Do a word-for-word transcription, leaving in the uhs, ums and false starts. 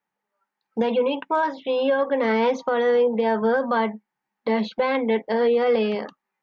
The unit was reorganized following their war but disbanded a year later.